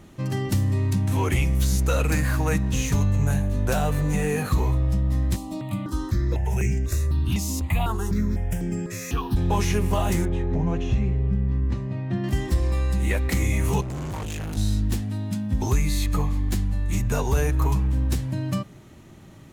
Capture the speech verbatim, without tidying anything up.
Дворів старих ледь чутне давнє ехо, плить із каменю, що оживають уночі, який водночас близько і далеко